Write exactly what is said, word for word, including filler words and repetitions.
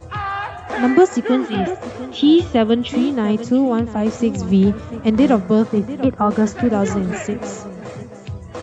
Number sequence is T seven three nine two one five six V and date of birth is eighth August two thousand six.